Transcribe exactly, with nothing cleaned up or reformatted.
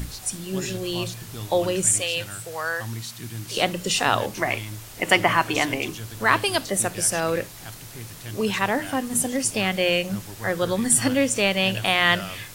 It's usually always saved for the end of the show. Right. It's like the happy ending. Wrapping up this episode, we had our fun misunderstanding, our little misunderstanding, and